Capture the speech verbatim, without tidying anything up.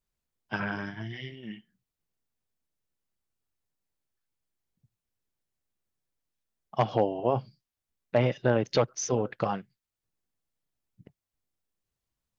อ่าโอ้โหเป๊ะเลยจดสูตรก่อน